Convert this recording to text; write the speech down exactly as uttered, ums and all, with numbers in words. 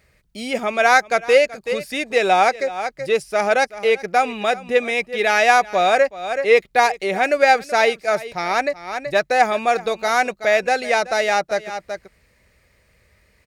ई हमरा कतेक खुशी देलक जे शहरक एकदम मध्यमे किराया पर एकटा एहन व्यावसायिक स्थान जतय हमर दोकान पैदल यातायातक